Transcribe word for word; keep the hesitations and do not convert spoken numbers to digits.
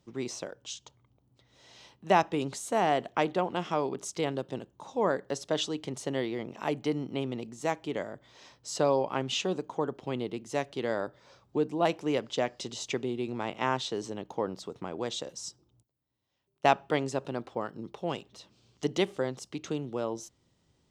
researched. That being said, I don't know how it would stand up in a court, especially considering I didn't name an executor, so I'm sure the court-appointed executor would likely object to distributing my ashes in accordance with my wishes. That brings up an important point: the difference between wills